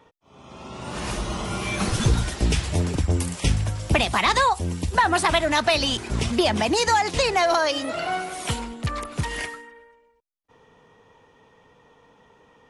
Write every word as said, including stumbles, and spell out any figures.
¿Preparado? ¡Vamos a ver una peli! ¡Bienvenido al Cine Boing!